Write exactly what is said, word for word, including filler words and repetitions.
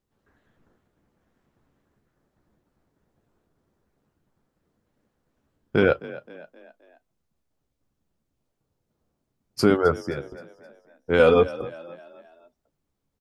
Ja, zu investieren. Ja, das.